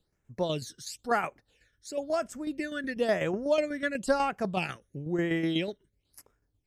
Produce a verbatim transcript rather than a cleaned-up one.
Buzzsprout. So what's we doing today? What are we going to talk about? Well,